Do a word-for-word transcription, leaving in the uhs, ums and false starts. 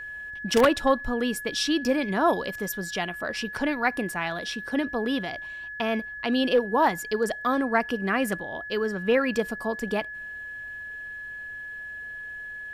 Joy told police that she didn't know if this was Jennifer. She couldn't reconcile it. She couldn't believe it. And I mean, it was. It was unrecognizable. It was very difficult to get